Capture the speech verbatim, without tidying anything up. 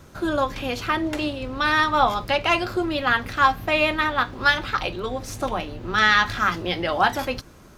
คือโลเคชั่นดีมากแบบว่าใกล้ๆก็คือมีร้านคาเฟ่น่ารักมากถ่ายรูปสวยมากค่ะเนี่ยเดี๋ยวว่าจะไป